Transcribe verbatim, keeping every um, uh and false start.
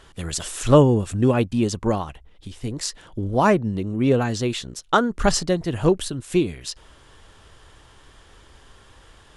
There is a flow of new ideas abroad, he thinks, widening realizations, unprecedented hopes and fears.